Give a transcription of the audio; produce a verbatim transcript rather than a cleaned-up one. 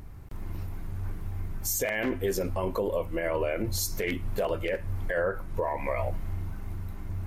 Sam is an uncle of Maryland State Delegate Eric Bromwell.